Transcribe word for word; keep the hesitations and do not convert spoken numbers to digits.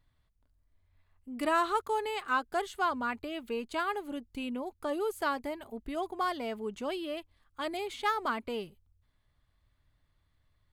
ગ્રાહકોને આકર્ષવા માટે વેચાણ વૃદ્ધિનું કયું સાધન ઉપયોગમાં લેવું જોઈએ અને શા માટે?